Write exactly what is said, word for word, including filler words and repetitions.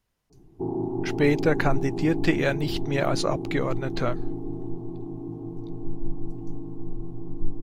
Später kandidierte er nicht mehr als Abgeordneter.